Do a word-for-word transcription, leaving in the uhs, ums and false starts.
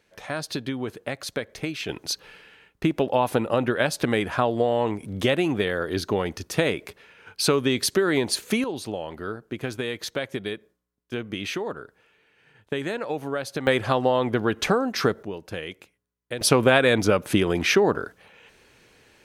has to do with expectations. People often underestimate how long getting there is going to take. So the experience feels longer because they expected it to be shorter. They then overestimate how long the return trip will take, and so that ends up feeling shorter.